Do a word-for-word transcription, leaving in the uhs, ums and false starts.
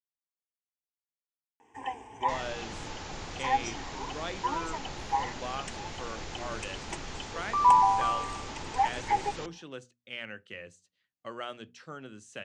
was a writer, philosopher, artist who described himself as a socialist anarchist around the turn of the century.